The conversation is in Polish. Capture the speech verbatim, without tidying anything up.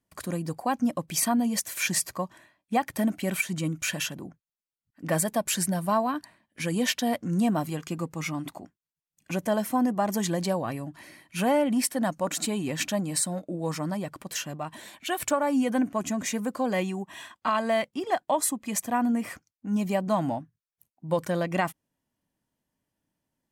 w której dokładnie opisane jest wszystko, jak ten pierwszy dzień przeszedł. Gazeta przyznawała, że jeszcze nie ma wielkiego porządku, że telefony bardzo źle działają, że listy na poczcie jeszcze nie są ułożone jak potrzeba, że wczoraj jeden pociąg się wykoleił, ale ile osób jest rannych, nie wiadomo, bo telegraf